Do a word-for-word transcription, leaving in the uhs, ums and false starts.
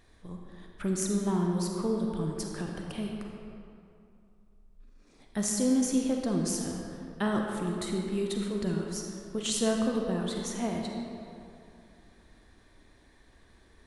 Prince Milan was called upon to cut the cake. As soon as he had done so, out flew two beautiful doves, which circled about his head.